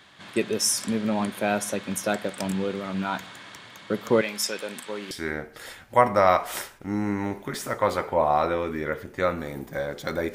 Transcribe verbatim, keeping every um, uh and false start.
get this moving along fast, I can stack up on wood where I'm not recording, so it doesn't bore you. Sì. Guarda, mh, questa cosa qua devo dire effettivamente, cioè dai